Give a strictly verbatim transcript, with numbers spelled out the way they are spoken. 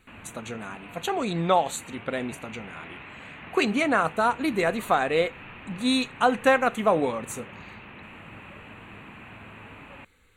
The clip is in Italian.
stagionali, facciamo i nostri premi stagionali. Quindi è nata l'idea di fare gli Alternative Awards.